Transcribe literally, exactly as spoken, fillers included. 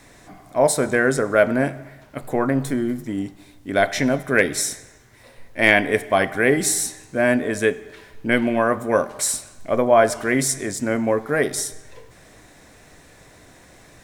Also, there is a remnant according to the election of grace. And if by grace, then is it no more of works. Otherwise, grace is no more grace.